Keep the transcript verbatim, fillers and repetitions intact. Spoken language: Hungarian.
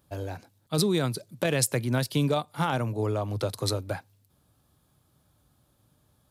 ellen. Az újonc Peresztegi Nagy Kinga három góllal mutatkozott be.